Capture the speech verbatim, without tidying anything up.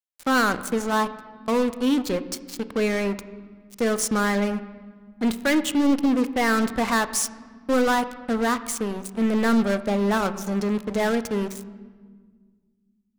France is like old Egypt, she queried, still smiling, and Frenchmen can be found, perhaps, who are like Araxes in the number of their loves and infidelities.